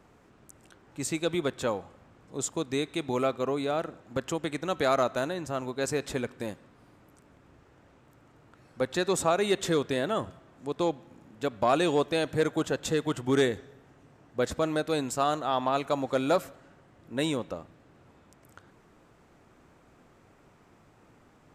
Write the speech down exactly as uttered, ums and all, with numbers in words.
किसी का भी बच्चा हो, उसको देख के बोला करो यार, बच्चों पे कितना प्यार आता है ना इंसान को, कैसे अच्छे लगते हैं बच्चे। तो सारे ही अच्छे होते हैं ना, वो तो जब बालिग होते हैं फिर कुछ अच्छे कुछ बुरे। बचपन में तो इंसान आमाल का मुकल्लफ नहीं होता।